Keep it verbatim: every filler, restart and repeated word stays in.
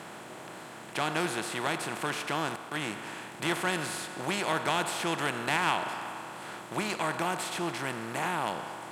John knows this. He writes in First John three, dear friends, we are God's children now. We are God's children now.